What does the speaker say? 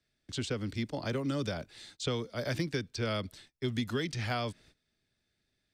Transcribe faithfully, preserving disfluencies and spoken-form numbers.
six or seven people? I don't know that. So I, I think that uh, it would be great to have